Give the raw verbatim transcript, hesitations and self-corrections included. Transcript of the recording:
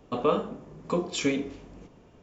apa? Cook Street